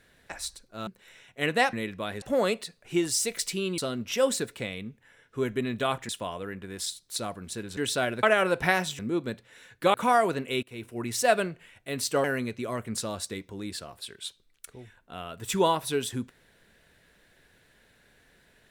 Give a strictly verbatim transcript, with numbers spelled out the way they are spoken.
Uh, and at that point, by his point, his sixteen-year-old son Joseph Kane, who had been indoctrinated his father into this sovereign citizen side of the car out of the passenger movement, got a car with an A K forty-seven and started firing at the Arkansas State Police officers. Cool. Uh, the two officers who